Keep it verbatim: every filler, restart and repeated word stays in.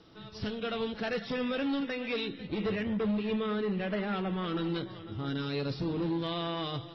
സങ്കടവും കരച്ചിലും വരുന്നുണ്ടെങ്കിൽ ഇത് രണ്ടും ഈമാനിന്റെ അടയാളമാണെന്ന് മഹാനായ റസൂലുള്ളാഹ്